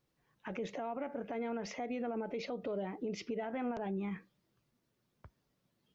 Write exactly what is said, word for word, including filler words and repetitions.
Aquesta obra pertany a una sèrie de la mateixa autora, inspirada en l'aranya.